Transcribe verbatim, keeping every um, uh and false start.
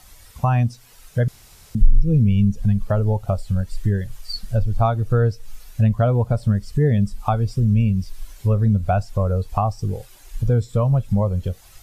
Clients' reputation usually means an incredible customer experience. As photographers, an incredible customer experience obviously means delivering the best photos possible, but there's so much more than just